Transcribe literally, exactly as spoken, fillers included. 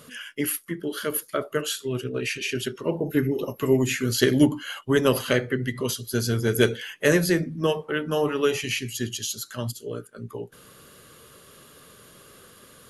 If people have uh, personal relationships, they probably would approach you and say, look, we're not happy because of this and that, that. And if they not no relationships, they just cancel it and go.